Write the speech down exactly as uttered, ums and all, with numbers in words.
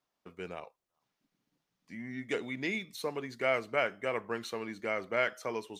have been out. You get, we need some of these guys back. You got to bring some of these guys back. Tell us what's